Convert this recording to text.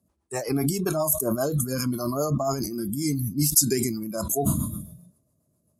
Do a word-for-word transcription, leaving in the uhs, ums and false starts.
Der Energiebedarf der Welt wäre mit erneuerbaren Energien nicht zu decken, wenn der Pro